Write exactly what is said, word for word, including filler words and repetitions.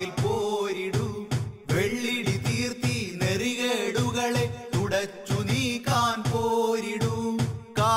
പോരിടു വെള്ളിടി തീർത്തി നെറികേടുകളെ തുടച്ചു നീക്കാൻ പോരിടു